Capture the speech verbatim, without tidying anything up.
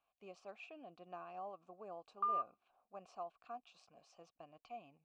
the assertion and denial of the will to live when self-consciousness has been attained.